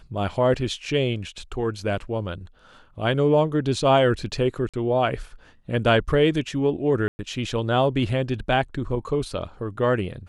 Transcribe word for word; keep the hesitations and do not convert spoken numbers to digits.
My heart is changed towards that woman. I no longer desire to take her to wife, and I pray that you will order that she shall now be handed back to Hokosa, her guardian,